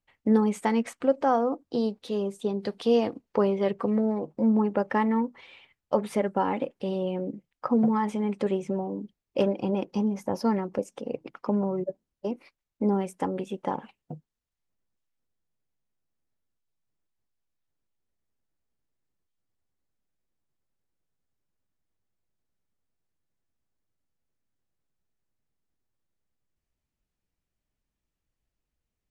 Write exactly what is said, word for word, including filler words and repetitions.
no es tan explotado y que siento que puede ser como muy bacano observar eh, cómo hacen el turismo en, en, en esta zona, pues que como lo que no es tan visitada.